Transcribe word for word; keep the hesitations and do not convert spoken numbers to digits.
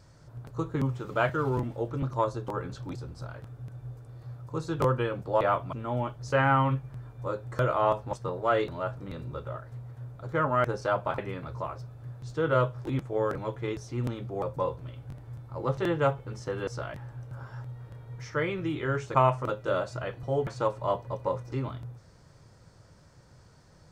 Quickly move to the back of the room, open the closet door, and squeeze inside. Close the door didn't block out much no sound, but cut off most of the light and left me in the dark. I couldn't ride this out by hiding in the closet. Stood up, leaned forward, and located the ceiling board above me. I lifted it up and set it aside. Restraining the urge to cough from the dust, I pulled myself up above the ceiling.